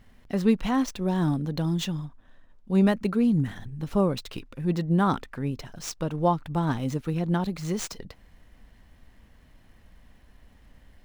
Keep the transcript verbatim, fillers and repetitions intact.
As we passed round the donjon, we met the green man, the forest-keeper, who did not greet us, but walked by as if we had not existed.